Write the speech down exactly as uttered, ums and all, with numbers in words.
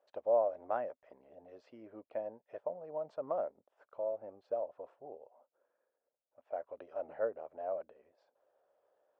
Best of all, in my opinion, is he who can, if only once a month, call himself a fool, a faculty unheard of nowadays.